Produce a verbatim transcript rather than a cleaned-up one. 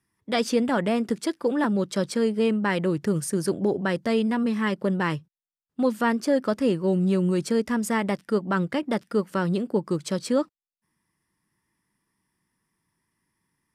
Đại chiến đỏ đen thực chất cũng là một trò chơi game bài đổi thưởng sử dụng bộ bài tây năm mươi hai quân bài. Một ván chơi có thể gồm nhiều người chơi tham gia đặt cược bằng cách đặt cược vào những cuộc cược cho trước.